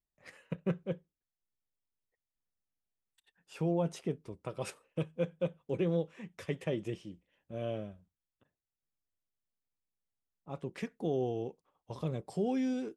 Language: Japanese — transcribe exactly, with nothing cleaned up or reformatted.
昭和チケット高そう。俺も買いたい、ぜひ。うん。あと結構、わかんない。こういう